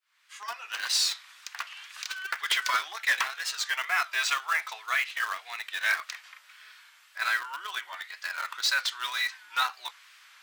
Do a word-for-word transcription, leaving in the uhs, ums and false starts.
front of this, which if I look at how this is going to mount, there's a wrinkle right here I want to get out. And I really want to get that out because that's really not look